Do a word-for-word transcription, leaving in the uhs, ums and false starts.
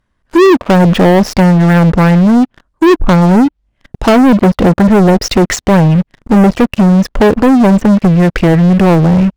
"Who?" cried Joel, staring around blindly. "Who, Polly?" Polly just opened her lips to explain when Mister King's portly, winsome figure appeared in the doorway.